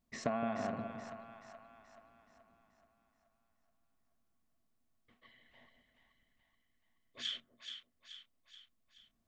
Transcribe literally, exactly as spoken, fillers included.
Zar.